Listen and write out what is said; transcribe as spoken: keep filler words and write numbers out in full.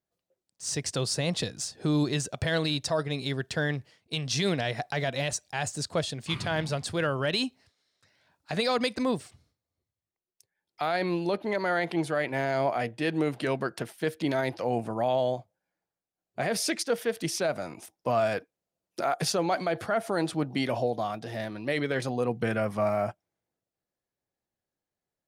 Sixto Sanchez, who is apparently targeting a return in June. I I got asked asked this question a few times on Twitter already. I think I would make the move. I'm looking at my rankings right now. I did move Gilbert to fifty-ninth overall. I have Sixto fifty-seventh, but uh, so my, my preference would be to hold on to him. And maybe there's a little bit of uh,